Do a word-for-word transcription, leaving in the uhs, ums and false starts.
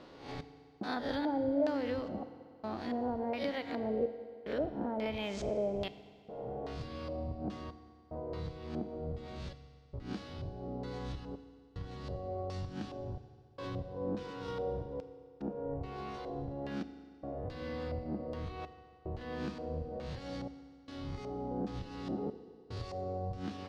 അത് നല്ലൊരു നന്നായിട്ട് റെക്കമെൻഡ് ഒരു നല്ലൊരു